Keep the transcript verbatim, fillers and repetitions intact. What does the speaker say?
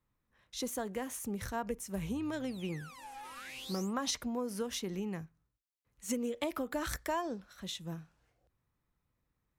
שסרגה שמיכה בצבעים מריבים, ממש כמו זו של לינה. זה נראה כל כך קל, חשבה.